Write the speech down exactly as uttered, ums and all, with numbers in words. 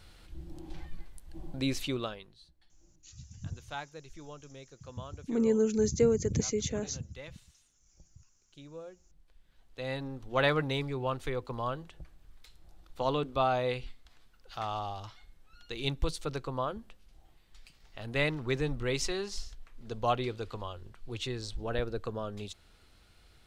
these few lines. And the fact that if you want to make a command of your Мне нужно сделать это сейчас. Def keyword, then whatever name you want for your command, followed by uh, the inputs for the command, and then within braces the body of the command, which is whatever the command needs.